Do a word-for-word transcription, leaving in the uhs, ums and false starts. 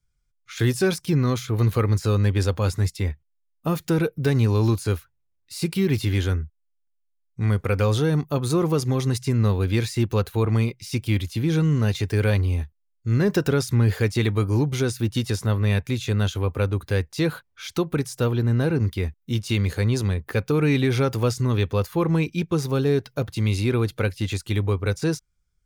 Швейцарский нож в информационной безопасности. Автор Данила Луцев. Security Vision. Мы продолжаем обзор возможностей новой версии платформы Security Vision, начатой ранее. На этот раз мы хотели бы глубже осветить основные отличия нашего продукта от тех, что представлены на рынке, и те механизмы, которые лежат в основе платформы и позволяют оптимизировать практически любой процесс